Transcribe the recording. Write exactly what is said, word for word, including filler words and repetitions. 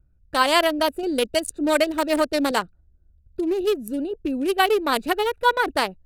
काळ्या रंगाचे latest model हवे होते मला. तुम्ही ही जुनी पिवळी गाडी माझ्या गळ्यात का मारताय?